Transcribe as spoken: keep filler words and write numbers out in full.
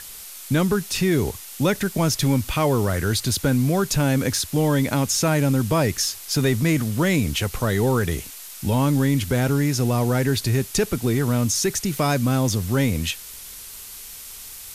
Number two, Lectric wants to empower riders to spend more time exploring outside on their bikes, so they've made range a priority. Long-range batteries allow riders to hit typically around sixty-five miles of range,